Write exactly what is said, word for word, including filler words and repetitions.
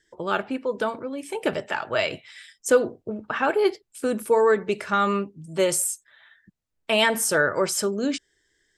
A lot of people don't really think of it that way. So how did Food Forward become this answer or solution